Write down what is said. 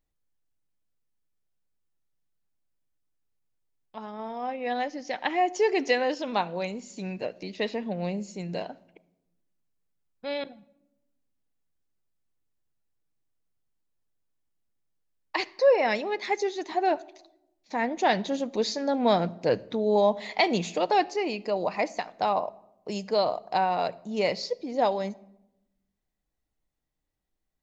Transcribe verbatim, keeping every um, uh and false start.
哦，原来是这样。哎呀，这个真的是蛮温馨的，的确是很温馨的。嗯，哎，对啊，因为它就是它的反转就是不是那么的多。哎，你说到这一个，我还想到一个，呃，也是比较温